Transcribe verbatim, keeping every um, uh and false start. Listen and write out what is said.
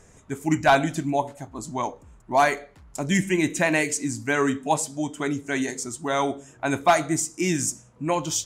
the fully diluted market cap as well, right? I do think a ten X is very possible, twenty, thirty X as well. And the fact this is not just